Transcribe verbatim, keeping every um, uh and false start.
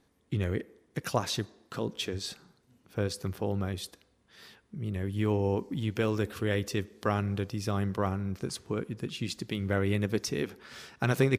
you know, a clash of cultures first and foremost. You know, you're you build a creative brand, a design brand that's that's used to being very innovative, and I think the